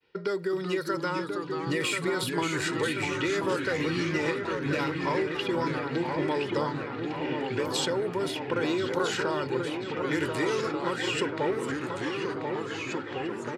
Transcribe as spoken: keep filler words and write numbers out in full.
Daugiau niekada nešvies man žvaigždė vakarinė, neaugsiu ant lūpų maldom, bet siaubas praėjo pro šalis ir vėl aš supau.